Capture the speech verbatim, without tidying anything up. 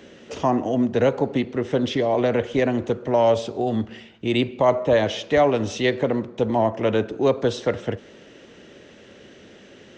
gaan om druk op die provinsiale regering te plaas om hierdie pad te herstel en seker te maak dat dit oop is vir verkeer.